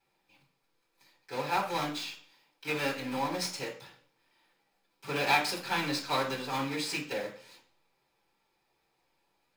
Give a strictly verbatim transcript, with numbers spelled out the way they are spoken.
Go have lunch, give an enormous tip, put an acts of kindness card that is on your seat there,